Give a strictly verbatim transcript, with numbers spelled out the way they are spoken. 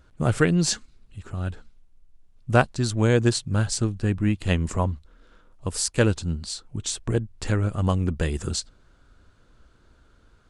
"My friends," he cried, "that is where this mass of debris came from, of skeletons which spread terror among the bathers."